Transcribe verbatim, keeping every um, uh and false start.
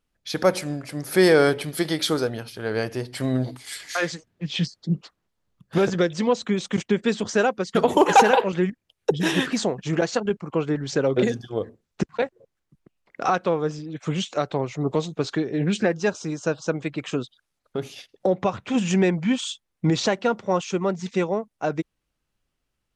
Je sais pas, tu, me tu me fais, euh, tu me fais quelque chose, Amir, je te dis la vérité. Tu me... Allez, je- je- Vas-y, bah dis-moi ce que, ce que je te fais sur celle-là, parce que et celle-là, quand je l'ai lu, j'ai eu des frissons. J'ai eu la chair de poule quand je l'ai lu, celle-là, ok? Vas-y, dis-moi. T'es prêt? Attends, vas-y, il faut juste. Attends, je me concentre parce que juste la dire, c'est, ça, ça me fait quelque chose. Ok. On part tous du même bus, mais chacun prend un chemin différent avec